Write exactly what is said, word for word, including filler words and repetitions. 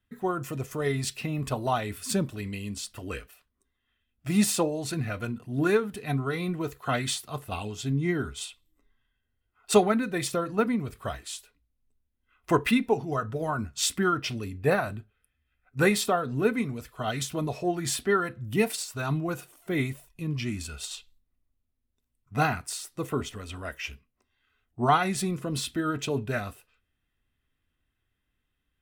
The Greek word for the phrase came to life simply means to live. These souls in heaven lived and reigned with Christ a thousand years. So when did they start living with Christ? For people who are born spiritually dead, they start living with Christ when the Holy Spirit gifts them with faith in Jesus. That's the first resurrection, rising from spiritual death